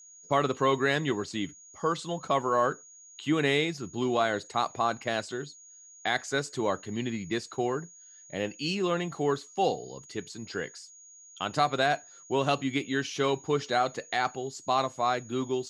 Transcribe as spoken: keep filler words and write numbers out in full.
Part of the program, you'll receive personal cover art, Q and A's with Blue Wire's top podcasters, access to our community Discord, and an e-learning course full of tips and tricks. On top of that, we'll help you get your show pushed out to Apple, Spotify, Google,